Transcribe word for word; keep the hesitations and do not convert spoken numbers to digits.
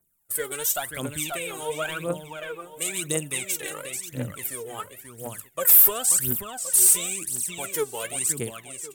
If you're gonna start competing or whatever, maybe then take steroids if you want. If you want, but first, see what your body is capable.